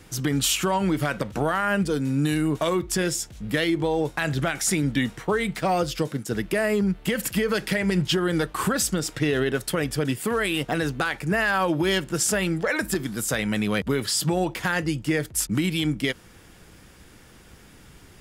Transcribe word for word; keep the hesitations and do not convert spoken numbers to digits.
It's been strong. We've had the brand new Otis, Gable, and Maxime Dupri cards drop into the game. Gift Giver came in during the Christmas period of twenty twenty-three and is back now with the same, relatively the same anyway, with small candy gifts, medium gifts,